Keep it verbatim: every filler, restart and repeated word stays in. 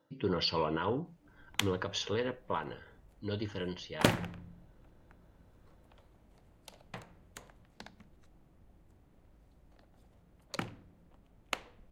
d'una sola nau, amb la capçalera plana, no diferenciada.